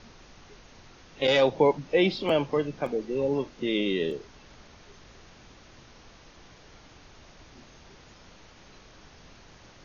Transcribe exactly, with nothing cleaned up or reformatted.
É, o cor... é isso mesmo, cor de cabedelo, que...